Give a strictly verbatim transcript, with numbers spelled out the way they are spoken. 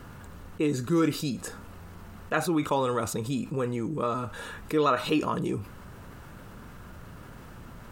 is good heat. That's what we call it in wrestling, heat, when you uh, get a lot of hate on you.